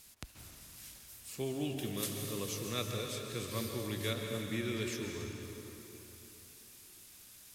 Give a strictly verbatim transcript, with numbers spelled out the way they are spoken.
Fou l'última de les sonates que es van publicar en vida de Schubert.